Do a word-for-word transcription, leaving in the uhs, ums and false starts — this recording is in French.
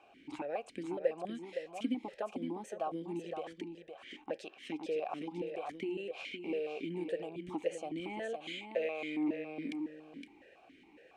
travail, tu peux dire, ben moi, ce qui est important pour moi, c'est d'avoir une liberté. OK, fait que avoir une liberté, euh, une autonomie professionnelle, euh,